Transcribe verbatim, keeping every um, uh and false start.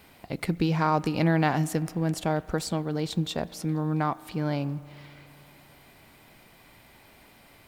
It could be how the internet has influenced our personal relationships and we're not feeling